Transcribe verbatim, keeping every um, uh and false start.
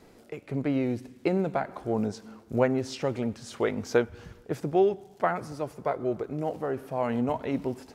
It can be used in the back corners when you're struggling to swing. So if the ball bounces off the back wall but not very far and you're not able to